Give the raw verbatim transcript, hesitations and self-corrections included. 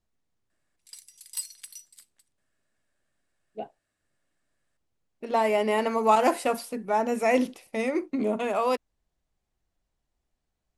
لا لا، يعني انا ما بعرفش افصل بقى، انا زعلت فاهم هو